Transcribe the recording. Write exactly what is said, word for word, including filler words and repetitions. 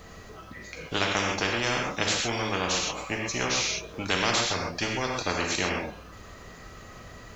La cantería es uno de los oficios de más antigua tradición.